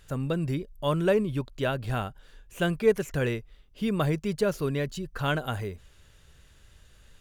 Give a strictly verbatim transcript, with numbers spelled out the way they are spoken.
संबंधी ऑनलाईन युक्त्या घ्या संकेतस्थळे ही माहितीच्या सोन्याची खाण आहे.